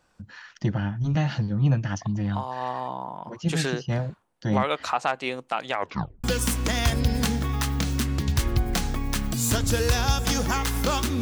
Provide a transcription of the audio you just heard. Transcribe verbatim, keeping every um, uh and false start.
对吧？应该很容易能打成这样。我哦，记就是得之前对玩个卡萨丁打压住。Such a love you have from